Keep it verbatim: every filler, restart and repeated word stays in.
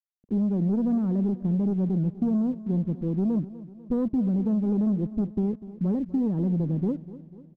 இங்கே நிறுவன அளவில் கண்டறிவது முக்கியமே என்ற போதிலும் போட்டி வணிகங்களுடன் ஒப்பிட்டு வளர்ச்சியை அளவிடுவது